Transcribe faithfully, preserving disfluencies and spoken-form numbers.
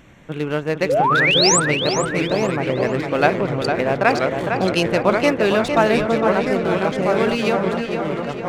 Los libros de texto pues han subido un veinte por ciento y el material escolar pues no se queda atrás, un quince por ciento, y los padres pues van haciendo un caso de bolillo.